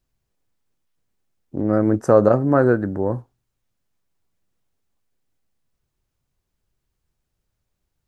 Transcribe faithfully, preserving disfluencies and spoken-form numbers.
Não é muito saudável, mas é de boa.